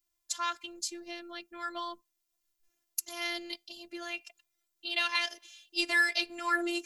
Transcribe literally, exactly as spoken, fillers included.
talking to him like normal. And he'd be like, you know, either ignore me